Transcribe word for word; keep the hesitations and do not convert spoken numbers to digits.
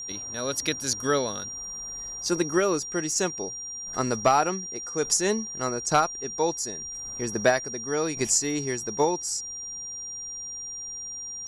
Now let's get this grill on. So the grill is pretty simple. On the bottom it clips in, and on the top it bolts in. Here's the back of the grill, you can see, here's the bolts.